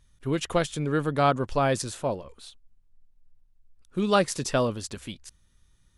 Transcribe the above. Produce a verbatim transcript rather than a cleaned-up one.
To which question the river god replies as follows. Who likes to tell of his defeats?